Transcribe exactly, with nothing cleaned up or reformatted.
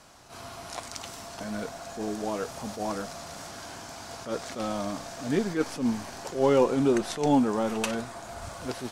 and it will water, pump water. But uh, I need to get some oil into the cylinder right away. This is